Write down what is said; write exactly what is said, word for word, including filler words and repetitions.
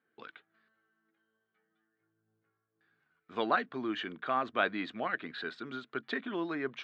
The light pollution caused by these marking systems is particularly obtrusive.